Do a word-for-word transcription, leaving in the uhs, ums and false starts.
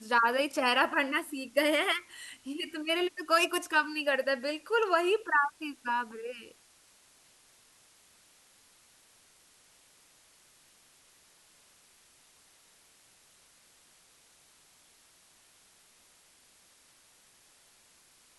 ज्यादा ही चेहरा पढ़ना सीख गए हैं। ये तो मेरे लिए तो कोई कुछ कम नहीं करता, बिल्कुल वही प्राप्ति साहब रे।